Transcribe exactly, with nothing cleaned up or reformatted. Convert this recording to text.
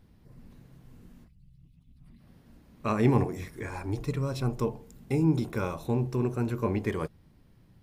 あ、今の、いや、見てるわ、ちゃんと。演技か、本当の感情かを見てるわ。